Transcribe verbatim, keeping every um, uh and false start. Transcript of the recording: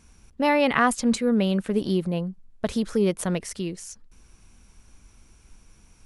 Marian asked him to remain for the evening, but he pleaded some excuse.